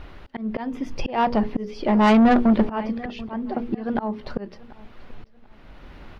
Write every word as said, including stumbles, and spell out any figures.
Ein ganzes Theater für sich alleine und wartet gespannt auf ihren Auftritt.